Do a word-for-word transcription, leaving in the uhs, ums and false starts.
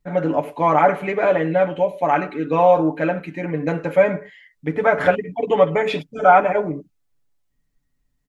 اجمد الافكار. عارف ليه بقى؟ لانها بتوفر عليك ايجار وكلام كتير من ده، انت فاهم. بتبقى تخليك برضه ما تبيعش بسعر عالي قوي.